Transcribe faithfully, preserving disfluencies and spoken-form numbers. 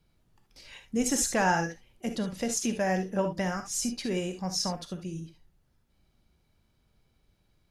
Les Escales est un festival urbain situé en centre-ville.